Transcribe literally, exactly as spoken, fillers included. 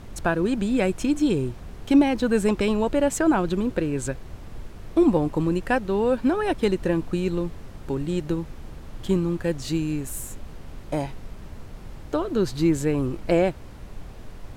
para o E B I T D A, que mede o desempenho operacional de uma empresa. Um bom comunicador não é aquele tranquilo, polido, que nunca diz é. Todos dizem é.